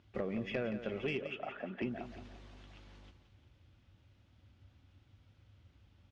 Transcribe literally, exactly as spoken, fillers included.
Provincia de Entre Ríos, Argentina.